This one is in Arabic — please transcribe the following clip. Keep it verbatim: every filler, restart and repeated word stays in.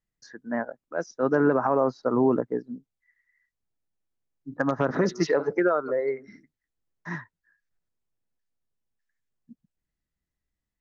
في دماغك. بس هو ده اللي بحاول اوصله لك يا زميلي. انت ما فرفشتش قبل كده ولا ايه؟